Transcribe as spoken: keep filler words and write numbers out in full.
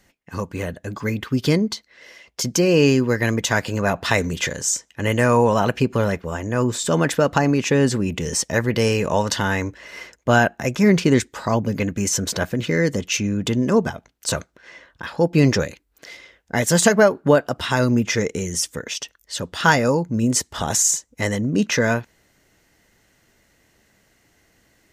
I hope you had a great weekend. Today, we're going to be talking about Pi Mitras. And I know a lot of people are like, well, I know so much about Pi Mitras. We do this every day, all the time. But I guarantee there's probably going to be some stuff in here that you didn't know about. So I hope you enjoy. All right, so let's talk about what a Pio Mitra is first. So Pio means pus, and then Mitra